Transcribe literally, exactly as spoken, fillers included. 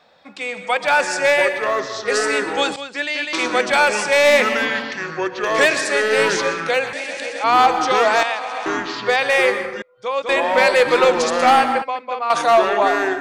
की वजह से, इसी बुज़दिली की वजह से फिर से दहशतगर्दी की आग जो है, पहले दो दिन पहले बलूचिस्तान में बम धमाका हुआ।